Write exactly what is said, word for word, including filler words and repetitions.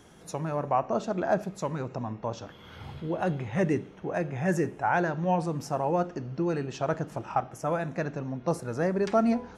تسعمائة وأربعتاشر ل ألف وتسعمائة وثمانية عشر، وأجهدت وأجهزت على معظم ثروات الدول اللي شاركت في الحرب، سواء كانت المنتصرة زي بريطانيا